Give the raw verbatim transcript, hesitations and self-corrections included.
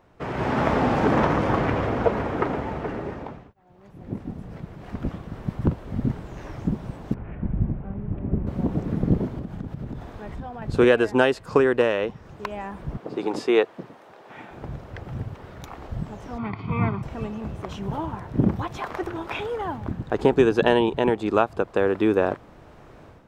So we got this nice clear day. Yeah. So you can see it. I told my tour I was coming here. He says, you are. Watch out for the volcano. I can't believe there's any energy left up there to do that.